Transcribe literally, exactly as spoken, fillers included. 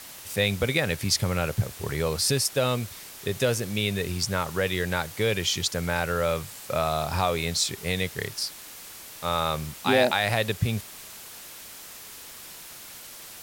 thing. But again, if he's coming out of Pep Guardiola's system, it doesn't mean that he's not ready or not good. It's just a matter of uh, how he in- integrates. Um, yeah. I, I had to ping